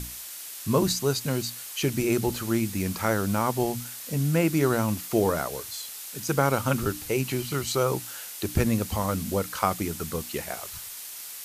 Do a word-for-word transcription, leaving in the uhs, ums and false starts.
Most listeners should be able to read the entire novel in maybe around four hours. It's about one hundred pages or so, depending upon what copy of the book you have.